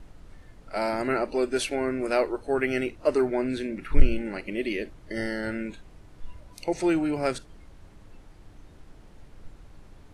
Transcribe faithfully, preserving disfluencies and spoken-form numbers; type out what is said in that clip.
Uh, I'm going to upload this one without recording any other ones in between, like an idiot, and hopefully we will have